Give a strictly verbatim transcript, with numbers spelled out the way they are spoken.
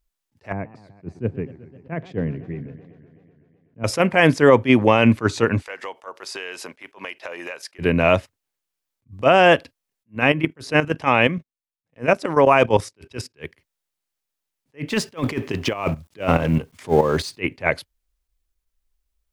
tax-specific tax sharing agreement. Now, sometimes there will be one for certain federal purposes, and people may tell you that's good enough, but ninety percent of the time, and that's a reliable statistic, they just don't get the job done for state tax